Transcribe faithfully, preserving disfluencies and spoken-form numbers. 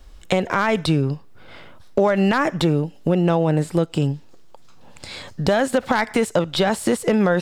and I do or not do when no one is looking? Does the practice of justice and mercy